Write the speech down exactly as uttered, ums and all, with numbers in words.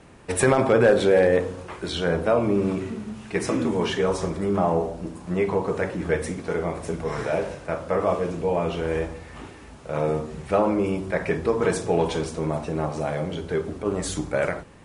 Chcem vám povedať, že, že veľmi, keď som tu vošiel, som vnímal niekoľko takých vecí, ktoré vám chcem povedať. Tá prvá vec bola, že uh, veľmi také dobré spoločenstvo máte navzájom, že to je úplne super.